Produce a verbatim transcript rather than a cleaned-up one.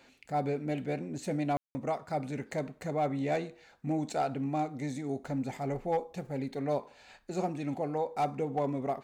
ካብ ሜልበርን ሰሜናዊ ምብራቅ ካብ ዝርከብ ከባቢያይ መውፃእ ድማ ግዜኡ ከም ዝሓለፎ ተፈሊጡሎ እዚ ከምዚ እንከሎ ኣብ ደቡብ ምብራቅ